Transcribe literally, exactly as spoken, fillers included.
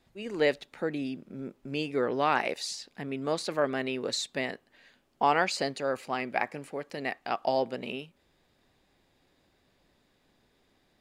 We lived pretty m- meager lives. I mean, most of our money was spent on our center or flying back and forth to Na- uh, Albany.